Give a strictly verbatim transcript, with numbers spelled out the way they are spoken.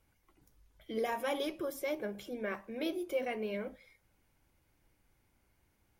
La vallée possède un climat méditerranéen.